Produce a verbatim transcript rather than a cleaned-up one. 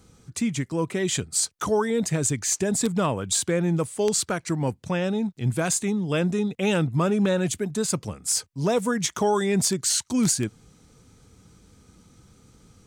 Strategic locations. Corient has extensive knowledge spanning the full spectrum of planning, investing, lending, and money management disciplines. Leverage Corient's exclusive